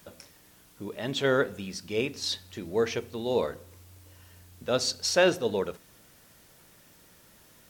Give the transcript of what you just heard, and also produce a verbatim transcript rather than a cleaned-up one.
who enter these gates to worship the Lord. Thus says the Lord of